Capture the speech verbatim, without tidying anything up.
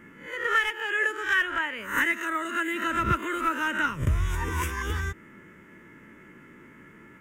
तुम्हारा करोड़ों का कारोबार है। अरे करोड़ों का नहीं कहा था, पकड़ों का कहा था।